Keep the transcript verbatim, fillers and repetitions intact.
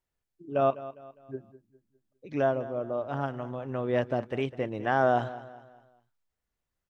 Lo, claro, pero lo- ajá, no, me- no voy a estar triste ni nada.